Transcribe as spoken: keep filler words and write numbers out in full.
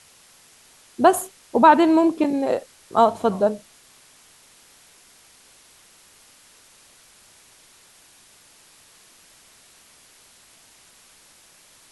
بس وبعدين ممكن. اه اتفضل.